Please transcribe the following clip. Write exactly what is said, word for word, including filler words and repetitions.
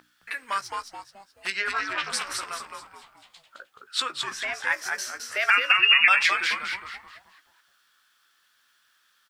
Masters. He gave us so so same same same